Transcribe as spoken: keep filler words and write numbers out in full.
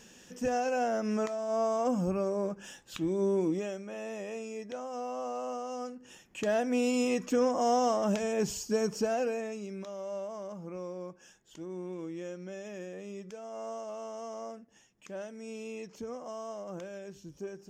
ترم راه رو سوی میدان، کمی تو آهسته تر ای ماه رو سوی میدان، کمی تو آهسته تر